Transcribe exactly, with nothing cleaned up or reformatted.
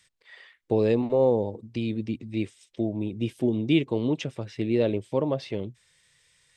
podemos di- di- difumi- difundir con mucha facilidad la información